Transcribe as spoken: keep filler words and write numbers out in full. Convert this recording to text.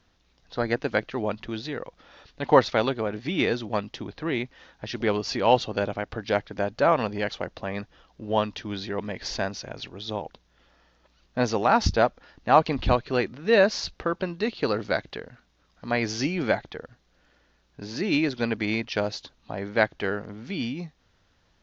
So I get the vector one, two, zero. And of course, if I look at what v is, one, two, three, I should be able to see also that if I projected that down on the xy plane, one, two, zero makes sense as a result. And as the last step, now I can calculate this perpendicular vector, my z vector. Z is going to be just my vector v